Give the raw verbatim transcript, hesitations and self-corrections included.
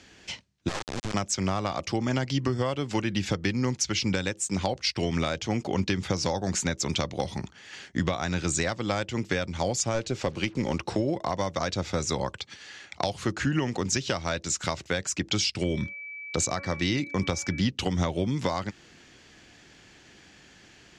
Laut der Nationaler Atomenergiebehörde wurde die Verbindung zwischen der letzten Hauptstromleitung und dem Versorgungsnetz unterbrochen. Über eine Reserveleitung werden Haushalte, Fabriken und Co. aber weiter versorgt. Auch für Kühlung und Sicherheit des Kraftwerks gibt es Strom. Das A K W und das Gebiet drumherum waren